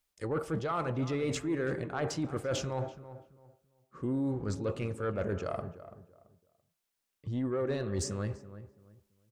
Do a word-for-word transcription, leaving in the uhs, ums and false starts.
It worked for John, a D J H reader, an I T professional who was looking for a better job. He wrote in recently,